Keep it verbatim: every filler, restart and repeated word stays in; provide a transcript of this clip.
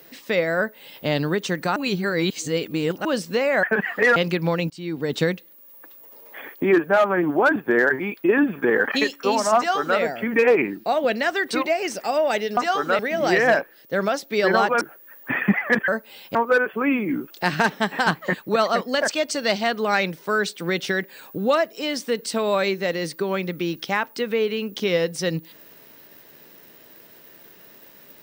Fair and Richard got we hear he was there. Yeah. And good morning to you, Richard. He is not only was there, he is there. He, it's going he's on still for another there. two days. Oh, another two still, days? Oh, I didn't still another, realize yeah. that. There must be a they lot. To... Don't let us leave. Well, uh, let's get to the headline first, Richard. What is the toy that is going to be captivating kids and